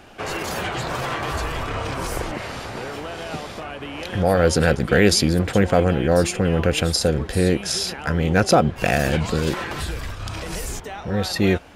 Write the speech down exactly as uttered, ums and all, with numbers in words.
Lamar hasn't had the greatest season. twenty-five hundred yards, twenty-one touchdowns, seven picks. I mean, that's not bad, but we're going to see if